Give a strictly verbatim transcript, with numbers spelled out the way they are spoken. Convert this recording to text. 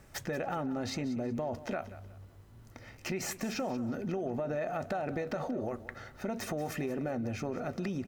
efter Anna Kinberg Batra. Kristersson lovade att arbeta hårt för att få fler människor att lita